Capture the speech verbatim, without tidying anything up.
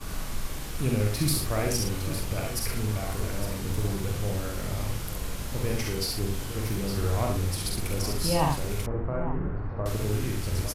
you know, too surprising that that's coming back around with a little bit more um, of interest with, with the younger audience, just because it's yeah. twenty, twenty-five yeah. years. It's hard to believe.